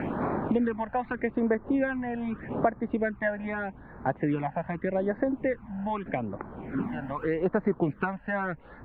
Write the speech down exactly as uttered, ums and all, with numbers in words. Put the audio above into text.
donde por causas que se investigan el participante habría accedido a la faja de tierra adyacente volcando. Eh, esta circunstancia